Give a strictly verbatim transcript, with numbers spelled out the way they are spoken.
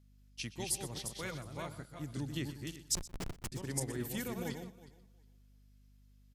Чайковского, Шопена, Баха и других. Ведь в прямого эфира можно